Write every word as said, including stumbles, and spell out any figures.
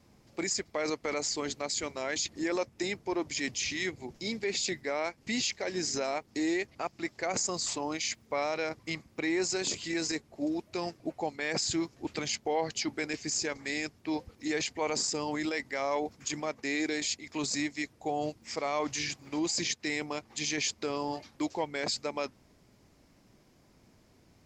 principais operações nacionais e ela tem por objetivo investigar, fiscalizar e aplicar sanções para empresas que executam o comércio, o transporte, o beneficiamento e a exploração ilegal de madeiras, inclusive com fraudes no sistema de gestão do comércio da madeira.